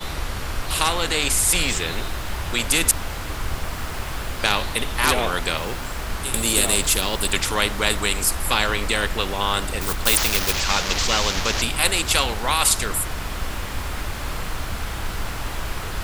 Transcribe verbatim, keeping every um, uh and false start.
holiday season. We did about an hour yeah. ago in the yeah. N H L, the Detroit Red Wings firing Derek Lalonde and replacing him with Todd McClellan, but the N H L roster